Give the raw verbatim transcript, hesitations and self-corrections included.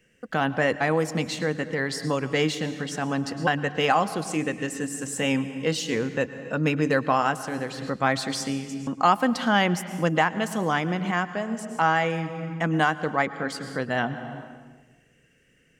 work on, but I always make sure that there's motivation for someone to, one, that they also see that this is the same issue that maybe their boss or their supervisor sees. Oftentimes, when that misalignment happens, I am not the right person for them.